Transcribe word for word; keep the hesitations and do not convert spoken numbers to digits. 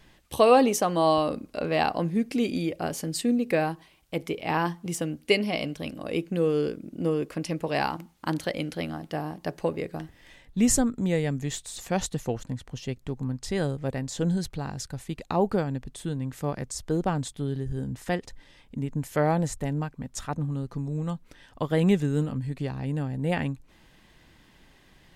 prøver ligesom at, at være omhyggelig i at sandsynliggøre, at det er ligesom den her ændring, og ikke noget, noget kontemporære andre ændringer, der, der påvirker. Ligesom Miriam Wüsts første forskningsprojekt dokumenterede, hvordan sundhedsplejersker fik afgørende betydning for, at spædbarnsdødeligheden faldt i nitten fyrreernes Danmark med tretten hundrede kommuner og ringe viden om hygiejne og ernæring,